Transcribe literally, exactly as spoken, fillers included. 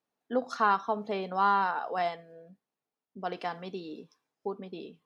ลูกค้าคอมเพลนว่าแวนบริการไม่ดี พูดไม่ดี